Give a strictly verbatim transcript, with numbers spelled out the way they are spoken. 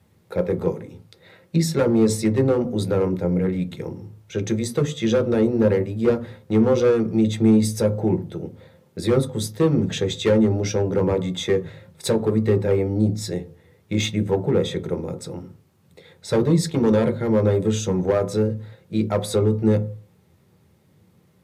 kategorii. Islam jest jedyną uznaną tam religią. W rzeczywistości żadna inna religia nie może mieć miejsca kultu. W związku z tym chrześcijanie muszą gromadzić się w całkowitej tajemnicy, jeśli w ogóle się gromadzą. Saudyjski monarcha ma najwyższą władzę i absolutny